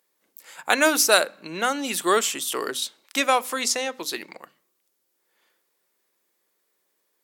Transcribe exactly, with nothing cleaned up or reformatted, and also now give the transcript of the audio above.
I noticed that none of these grocery stores give out free samples anymore.